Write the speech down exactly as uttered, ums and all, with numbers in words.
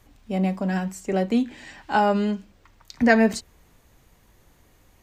jen jako náctiletý. Um, tam je